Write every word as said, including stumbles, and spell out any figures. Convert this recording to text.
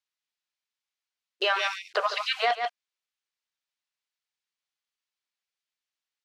Yang termasuknya dia